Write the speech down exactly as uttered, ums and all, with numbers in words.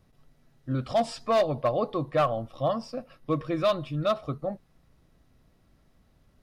Le transport par autocar en France représente une offre complémentaire.